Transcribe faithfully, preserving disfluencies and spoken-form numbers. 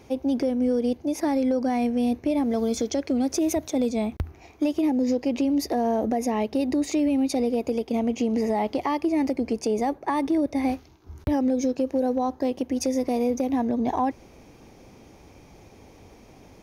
इतनी गर्मी हो रही है, इतने सारे लोग आए हुए हैं। फिर हम लोगों ने सोचा क्यों ना छः सब चले जाएं। लेकिन हम लोगों के ड्रीम्स बाज़ार के दूसरे वे में चले गए थे, लेकिन हमें ड्रीम्स बाज़ार के आगे जाना था क्योंकि चेज़ अब आगे होता है। हम लोग जो कि पूरा वॉक करके पीछे से गए थे, देन हम लोग ने और